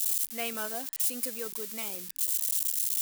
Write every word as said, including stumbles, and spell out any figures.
Nay, mother, think of your good name.